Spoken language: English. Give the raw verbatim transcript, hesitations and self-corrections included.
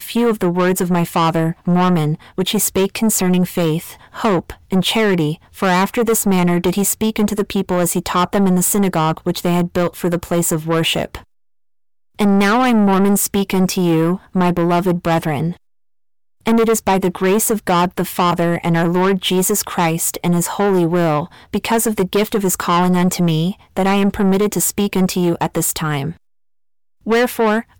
few of the words of my father, Mormon, which he spake concerning faith, hope, and charity, for after this manner did he speak unto the people as he taught them in the synagogue which they had built for the place of worship. And now I, Mormon, speak unto you, my beloved brethren. And it is by the grace of God the Father and our Lord Jesus Christ and his holy will, because of the gift of his calling unto me, that I am permitted to speak unto you at this time. Wherefore,